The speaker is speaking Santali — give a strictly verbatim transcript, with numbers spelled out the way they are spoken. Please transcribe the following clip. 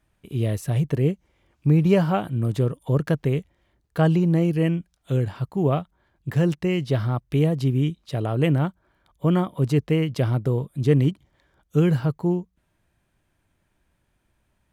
ᱮᱭᱟᱭ ᱥᱟᱹᱦᱤᱛ ᱨᱮ ᱢᱤᱰᱤᱭᱟ ᱟᱜ ᱱᱚᱡᱚᱨ ᱚᱨ ᱠᱟᱛᱮ ᱠᱟᱹᱞᱤ ᱱᱟᱹᱭ ᱨᱮᱱ ᱟᱹᱲ ᱦᱟᱹᱠᱩᱣᱟᱜ ᱜᱷᱟᱹᱞᱛᱮ ᱡᱟᱦᱟᱸ ᱯᱮᱭᱟ ᱡᱤᱣᱤ ᱪᱟᱞᱟᱣ ᱞᱮᱱᱟ, ᱚᱱᱟ ᱚᱡᱮᱛᱮ ᱡᱟᱦᱟᱸ ᱫᱚ ᱡᱟᱹᱱᱤᱡ ᱟᱹᱲ ᱦᱟᱹᱠᱩ